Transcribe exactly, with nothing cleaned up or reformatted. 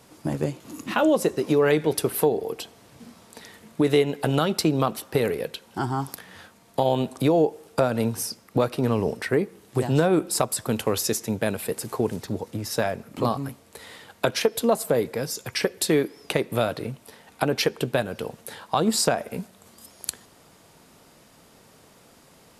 maybe. How was it that you were able to afford, within a nineteen-month period, uh-huh. on your earnings working in a laundry, with yes. no subsequent or assisting benefits, according to what you said in reply, mm-hmm. a trip to Las Vegas, a trip to Cape Verde, and a trip to Benidorm? Are you saying